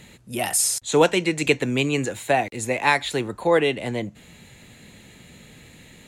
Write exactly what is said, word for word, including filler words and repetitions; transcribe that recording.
Yes. So what they did to get the Minions effect is they actually recorded and then